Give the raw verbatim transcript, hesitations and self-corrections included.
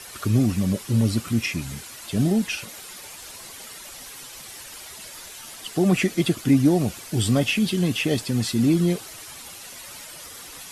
к нужному умозаключению, тем лучше. С помощью этих приемов у значительной части населения